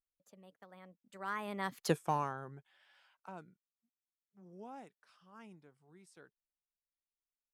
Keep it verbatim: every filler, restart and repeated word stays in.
to make the land dry enough to farm. Um, what kind of research